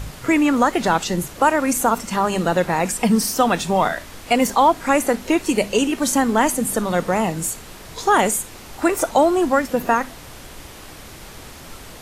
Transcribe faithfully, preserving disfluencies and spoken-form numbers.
premium luggage options, buttery soft Italian leather bags, and so much more. And is all priced at fifty to eighty percent less than similar brands. Plus, Quince only works with fact